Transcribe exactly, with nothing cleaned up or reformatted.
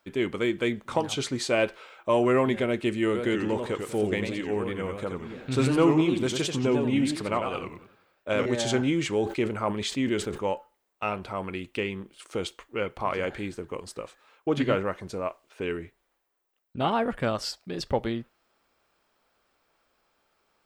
they do, but they, they consciously no. said, oh, we're only yeah. going to give you a good look, look at four games that you already know are coming. Yeah. So there's no news. There's just no news coming out of them, uh, yeah. which is unusual given how many studios they've got and how many game first uh, party I Ps they've got and stuff. What do you guys reckon to that theory? No, I reckon that's, it's probably